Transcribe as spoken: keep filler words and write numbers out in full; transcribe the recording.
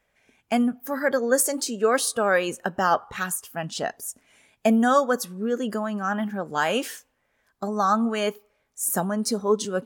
and for her to listen to your stories about past friendships and know what's really going on in her life, along with someone to hold you accountable